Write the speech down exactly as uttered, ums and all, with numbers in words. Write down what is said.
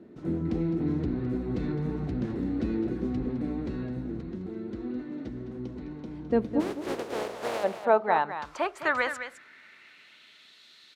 The program takes the risk